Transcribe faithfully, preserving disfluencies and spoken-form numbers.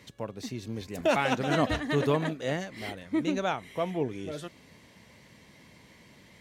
esport de sis més llampants. No, tothom, eh? Vale. Vinga, va, quan vulguis.